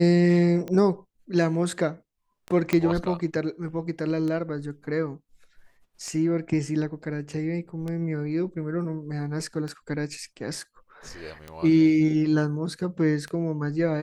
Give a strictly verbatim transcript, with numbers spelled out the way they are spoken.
Eh, no, la mosca, porque yo me puedo Mosca. quitar, me puedo quitar las larvas, yo creo. Sí, porque si la cucaracha iba y come en mi oído, primero no me dan asco las cucarachas, qué asco. Sí, a mí igual. Y las moscas, pues como más llevadera.